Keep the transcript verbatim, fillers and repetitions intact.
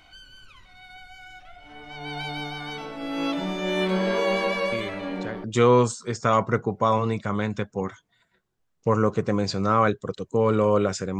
Yo estaba preocupado únicamente por, por lo que te mencionaba, el protocolo, la ceremonia.